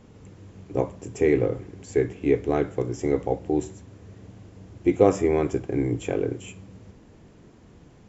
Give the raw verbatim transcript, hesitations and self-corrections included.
Doctor Taylor said he applied for the Singapore post because he wanted a new challenge.